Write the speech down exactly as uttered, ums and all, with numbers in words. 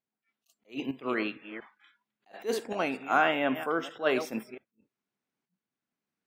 eight and three. At this point, I am first place in